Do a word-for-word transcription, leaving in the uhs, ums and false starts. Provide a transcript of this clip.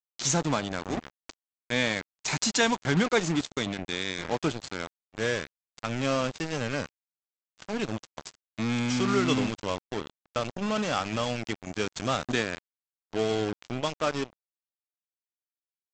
기사도 많이 나고, 네, 자칫 잘못 별명까지 생길 수가 있는데 어떠셨어요? 네, 작년 시즌에는 타율이 너무 좋았어요. 음... 출루율도 너무 좋았고, 일단 홈런이 안 나온 게 문제였지만, 네, 뭐 중반까지